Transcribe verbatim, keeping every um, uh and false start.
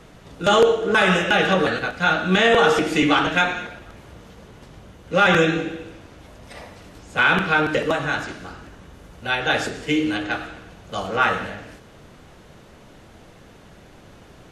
แล้วไร่หนึ่งได้เท่าไหร่นะครับถ้าแม้ว่าสิบสี่วันนะครับไร่หนึ่งสามพันเจ็ดร้อยห้าสิบบาทได้ได้สุทธินะครับต่อไร่นะ